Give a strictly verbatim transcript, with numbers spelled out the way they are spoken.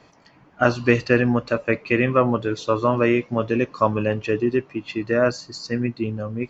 از بهترین متفکرین و مدل‌سازان و یک مدل کاملا جدید پیچیده از سیستمی دینامیک